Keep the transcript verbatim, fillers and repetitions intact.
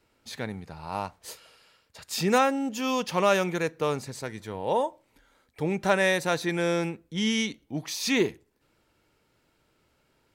시간입니다. 자, 지난주 전화 연결했던 새싹이죠. 동탄에 사시는 이욱 씨.